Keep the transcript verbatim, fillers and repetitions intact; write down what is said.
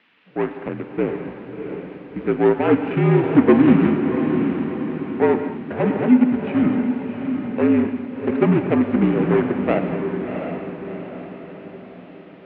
What kind of thing? Because well, if I choose to believe, well, how, how do you get to choose? I mean, if somebody comes to me and there's a class,